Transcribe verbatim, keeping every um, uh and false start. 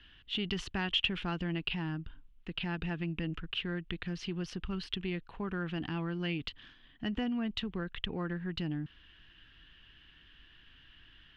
She dispatched her father in a cab, the cab having been procured because he was supposed to be a quarter of an hour late, and then went to work to order her dinner.